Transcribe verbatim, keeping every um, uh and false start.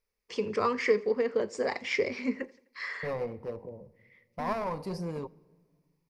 瓶装水不会喝自来水。对对对，然后就是